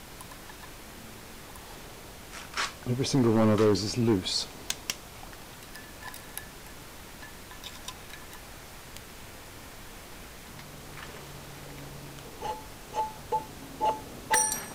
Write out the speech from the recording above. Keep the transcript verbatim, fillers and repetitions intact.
Every single one of those is loose.